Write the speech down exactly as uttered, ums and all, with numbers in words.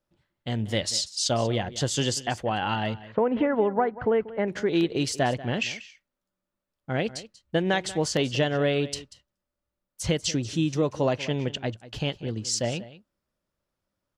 and this. So yeah, just so just F Y I. So in here, we'll right click and create a static mesh. All right. Then next, we'll say generate tetrahedral collection, which I can't really say.